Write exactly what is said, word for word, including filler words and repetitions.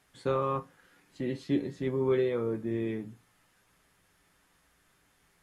So, si, si, si vous voulez euh, des,